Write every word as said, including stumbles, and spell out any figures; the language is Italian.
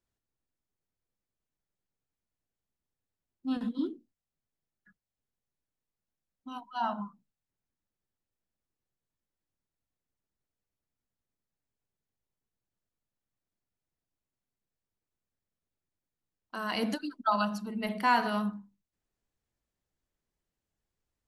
Mhm. Oh, wow. Ah, e dove lo trovo? Al supermercato?